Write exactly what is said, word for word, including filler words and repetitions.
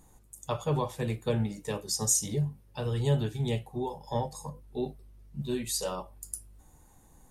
Après avoir fait l'école militaire de Saint-Cyr, Adrien de Vignacourt entre au de hussards.